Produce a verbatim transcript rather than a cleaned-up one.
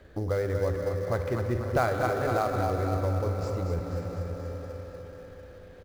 Comunque avere qualche, qualche dettaglio nell'abito che mi fa un po' distinguere.